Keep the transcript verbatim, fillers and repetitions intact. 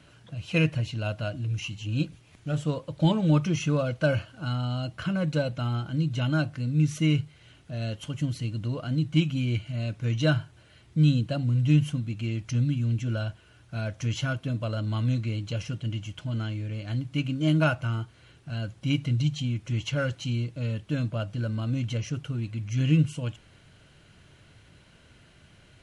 헤르타실라다 림시지 그래서 공로 모두 시와다 캐나다다 아니 자나 그 미세 초중세도 아니 되게 베자 니다 문든 숨비게 좀 용줄라 트샤트는 발라 마메게 자쇼든지 토나 요래 아니 되게 냉가다 데든지 트샤치 뜬바들 마메 자쇼토위게 주린 소